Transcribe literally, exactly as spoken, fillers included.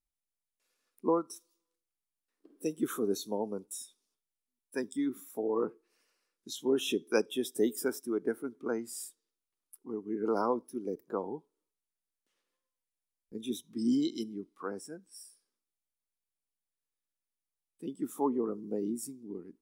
Lord, thank you for this moment. Thank you for this worship that just takes us to a different place where we're allowed to let go and just be in your presence. Thank you for your amazing word.